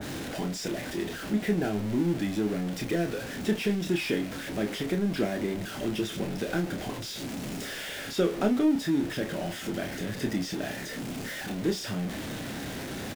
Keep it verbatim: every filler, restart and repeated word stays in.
Once selected, we can now move these around together to change the shape by clicking and dragging on just one of the anchor points. So I'm going to click off the vector to deselect, and this time